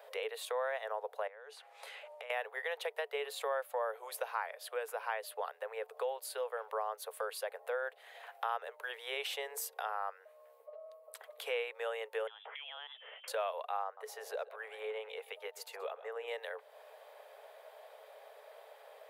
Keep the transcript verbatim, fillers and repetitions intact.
data store and all the players, and we're going to check that data store for who's the highest, who has the highest one. Then we have the gold, silver, and bronze, so first, second, third. Um, abbreviations, um, K, million, billion. So um, this is abbreviating if it gets to a million or